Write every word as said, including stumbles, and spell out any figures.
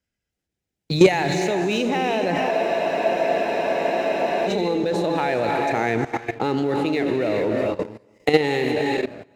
Yeah, so we had Columbus, Ohio at the time, um, working at Rogue, and